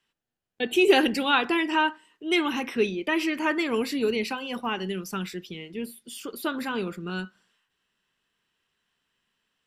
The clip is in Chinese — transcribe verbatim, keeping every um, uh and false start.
呃，听起来很中二，但是它内容还可以，但是它内容是有点商业化的那种丧尸片，就是说算不上有什么